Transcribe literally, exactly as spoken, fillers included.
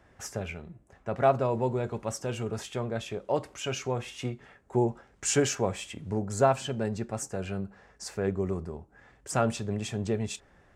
pasterzem. Ta prawda o Bogu jako pasterzu rozciąga się od przeszłości ku przyszłości. Bóg zawsze będzie pasterzem swojego ludu. Psalm siedemdziesiąt dziewięć